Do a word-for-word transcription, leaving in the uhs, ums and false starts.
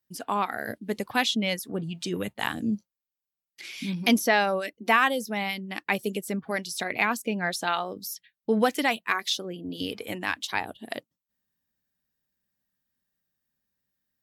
are. But the question is, what do you do with them? Mm-hmm. And so that is when I think it's important to start asking ourselves, well, what did I actually need in that childhood?